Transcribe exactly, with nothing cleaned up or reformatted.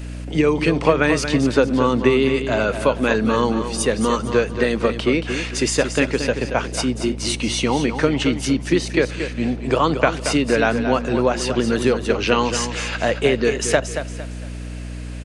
Il n'y a aucune province qui nous a demandé euh, formellement ou officiellement d'invoquer. C'est certain que ça fait partie des discussions, mais comme j'ai dit, puisque une grande partie de la loi sur les mesures d'urgence euh, est de...